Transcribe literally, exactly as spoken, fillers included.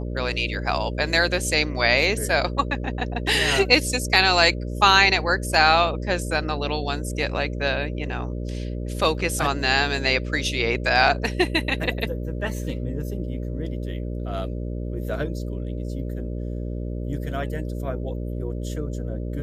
really need your help. And they're the same way. So yeah. It's just kind of like, fine, it works out, because then the little ones get like the, you know, focus on I, them, and they appreciate that. the, the best thing, I mean, the thing you can really do um, with the homeschooling is you can you can identify what your children are good